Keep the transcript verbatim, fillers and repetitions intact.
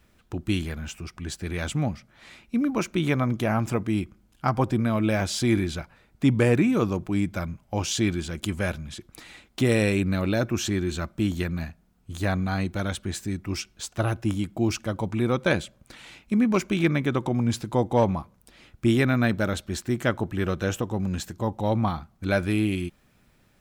που πήγαινε στους πληστηριασμούς, ή μήπως πήγαιναν και άνθρωποι από τη νεολαία ΣΥΡΙΖΑ την περίοδο που ήταν ο ΣΥΡΙΖΑ κυβέρνηση, και η νεολαία του ΣΥΡΙΖΑ πήγαινε για να υπερασπιστεί τους στρατηγικούς κακοπληρωτές, ή μήπως πήγαινε και το Κομμουνιστικό Κόμμα, πήγαινε να υπερασπιστεί κακοπληρωτές το Κομμουνιστικό Κόμμα, δηλαδή